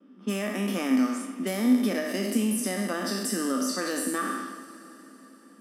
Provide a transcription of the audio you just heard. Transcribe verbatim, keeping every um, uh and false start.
Hair and candles. Then get a fifteen stem bunch of tulips for just nine.